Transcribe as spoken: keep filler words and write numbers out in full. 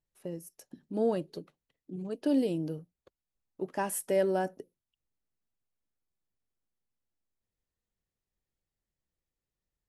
Festa. Muito, muito lindo. O castelo lá.